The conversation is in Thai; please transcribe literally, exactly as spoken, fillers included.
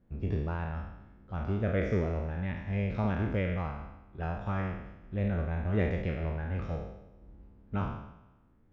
คิดถึงบ้านเนาะก่อนที่จะไปสู่อารมณ์นั้นเนี่ยให้เข้ามาที่เฟรมก่อนแล้วค่อยเล่นอารมณ์นั้นเพราะอยากจะเก็บอารมณ์นั้นให้ครบเนาะ